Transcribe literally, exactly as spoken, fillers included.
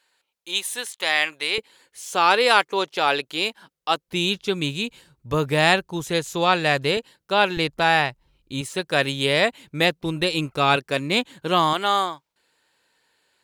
इस स्टैंड दे सारे ऑटो चालकें अतीत च मिगी बगैर कुसै सोआलै दे घर लेता ऐ, इस करियै में तुं'दे इन्कार कन्नै र्‌हान आं।